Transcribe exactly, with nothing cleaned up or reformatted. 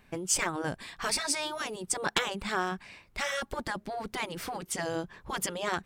勉强了，好像是因为你这么爱他，他不得不对你负责或怎么样，